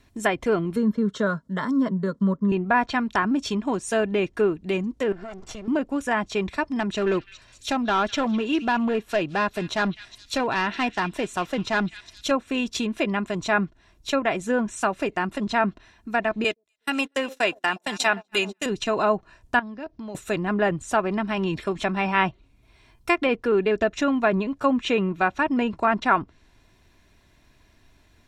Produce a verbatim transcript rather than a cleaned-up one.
Giải thưởng VinFuture đã nhận được một nghìn ba trăm tám mươi chín hồ sơ đề cử đến từ hơn chín mươi quốc gia trên khắp năm châu lục, trong đó châu Mỹ ba mươi phẩy ba phần trăm, châu Á hai mươi tám phẩy sáu phần trăm, châu Phi chín phẩy năm phần trăm, châu Đại Dương sáu phẩy tám phần trăm và đặc biệt hai mươi tư phẩy tám phần trăm đến từ châu Âu, tăng gấp một phẩy năm lần so với năm hai nghìn không trăm hai mươi hai. Các đề cử đều tập trung vào những công trình và phát minh quan trọng